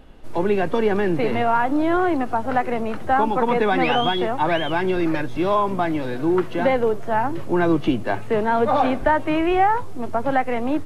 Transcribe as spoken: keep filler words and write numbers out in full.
¿Obligatoriamente? Sí, me baño y me paso la cremita. ¿Cómo, ¿cómo te bañas? Baño, a ver, baño de inmersión, baño de ducha. De ducha. Una duchita. Sí, una duchita tibia, me paso la cremita.